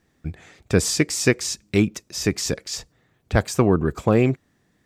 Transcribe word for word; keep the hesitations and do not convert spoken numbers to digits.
to six six eight six six. Text the word RECLAIM